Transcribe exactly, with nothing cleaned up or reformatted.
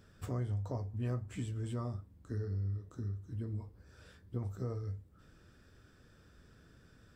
Ils ont encore bien plus besoin que, que, que de moi. Donc, euh,